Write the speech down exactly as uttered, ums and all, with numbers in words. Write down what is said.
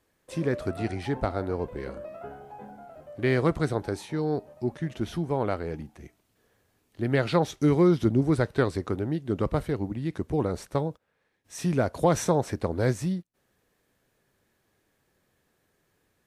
T-il être dirigé par un Européen? Les représentations occultent souvent la réalité. L'émergence heureuse de nouveaux acteurs économiques ne doit pas faire oublier que pour l'instant, si la croissance est en Asie,